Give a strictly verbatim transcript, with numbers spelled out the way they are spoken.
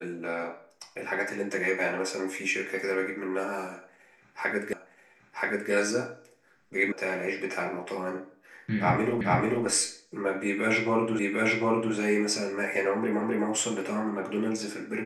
ال- الحاجات اللي انت جايبها. يعني مثلا في شركة كده بجيب منها حاجات جا- حاجات جاهزة. بجيب بتاع العيش بتاع المطاعم، امم بعمله بعمله بس ما بيبقاش برضو بيبقاش برضو زي مثلا ما يعني عمري ما عمري ما اوصل لطعم ماكدونالدز في البرجر.